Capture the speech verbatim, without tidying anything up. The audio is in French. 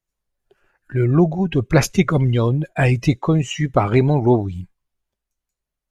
Le logo de Plastic Omnium a été conçu par Raymond Loewy.